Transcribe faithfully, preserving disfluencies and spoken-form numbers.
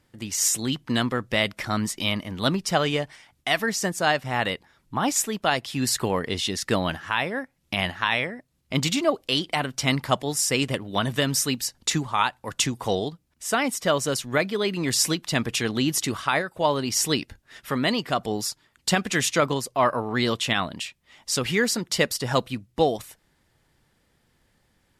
The Sleep Number bed comes in, and let me tell you, ever since I've had it, my sleep I Q score is just going higher and higher. And did you know eight out of ten couples say that one of them sleeps too hot or too cold? Science tells us regulating your sleep temperature leads to higher quality sleep. For many couples, temperature struggles are a real challenge. So here are some tips to help you both